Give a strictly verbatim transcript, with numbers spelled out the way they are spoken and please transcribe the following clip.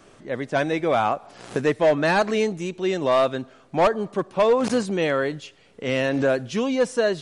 every time they go out, that they fall madly and deeply in love, and Martin proposes marriage, and uh, Julia says